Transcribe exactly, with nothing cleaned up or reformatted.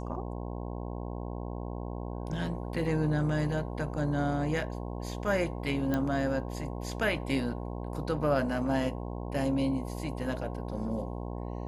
か？なんていう名前だったかな。いや、スパイっていう名前はつい、スパイっていう言葉は名前、題名についてなかったと思